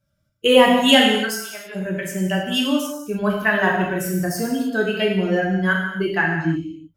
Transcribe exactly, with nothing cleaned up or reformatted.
He aquí algunos ejemplos representativos que muestran la representación histórica y moderna de kanji.